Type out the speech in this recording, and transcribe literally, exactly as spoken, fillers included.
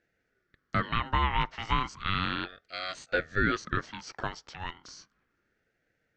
A member represents A as every of his constituents.